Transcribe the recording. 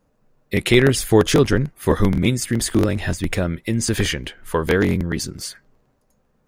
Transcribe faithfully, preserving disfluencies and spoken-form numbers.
It caters for children for whom mainstream schooling has become insufficient for varying reasons.